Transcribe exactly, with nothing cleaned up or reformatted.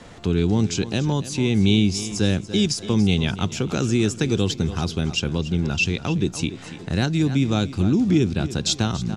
który łączy emocje, miejsce i wspomnienia, a przy okazji jest tegorocznym hasłem przewodnim naszej audycji. Radio Biwak, lubię wracać tam.